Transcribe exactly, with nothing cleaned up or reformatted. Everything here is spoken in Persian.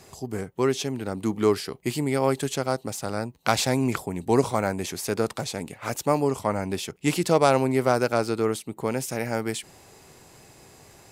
خوبه، برو چه میدونم دوبلور شو. یکی میگه آی تو چقدر مثلا قشنگ میخونی، برو خواننده شو، صدات قشنگه، حتما برو خواننده شو. یکی تا برامون یه وعده غذا درست میکنه سریع همه بهش